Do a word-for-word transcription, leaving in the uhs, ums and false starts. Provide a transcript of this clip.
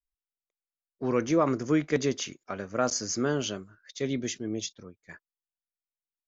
Urodziłam dwójkę dzieci, ale wraz z mężem chcielibyśmy mieć trójkę.